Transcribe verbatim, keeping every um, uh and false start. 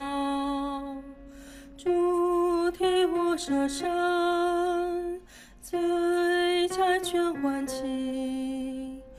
主替我舍身，最佳全欢庆。